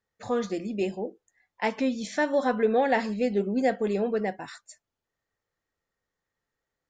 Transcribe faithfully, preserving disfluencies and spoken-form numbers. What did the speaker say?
proche des libéraux, accueillit favorablement l'arrivée de Louis-Napoléon Bonaparte.